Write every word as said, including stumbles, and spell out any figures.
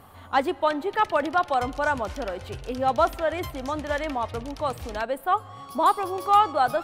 आज पंजिका पढ़ा परंपरा मध्य रही। अवसर में श्रीमंदिर में महाप्रभु सुनावेश महाप्रभु द्वादश